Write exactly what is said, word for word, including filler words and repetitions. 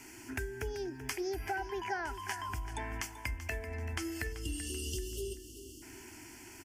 P. P for peacock.